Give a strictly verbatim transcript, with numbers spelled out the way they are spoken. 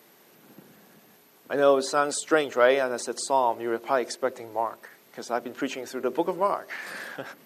I know it sounds strange, right? And I said Psalm. You were probably expecting Mark, because I've been preaching through the book of Mark.